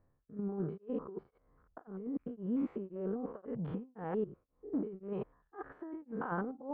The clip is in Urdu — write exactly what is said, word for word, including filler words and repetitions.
مجھے کچھ تمل ٹی وی سیریلوں پر گھن آئی جن میں اکثر انسان کو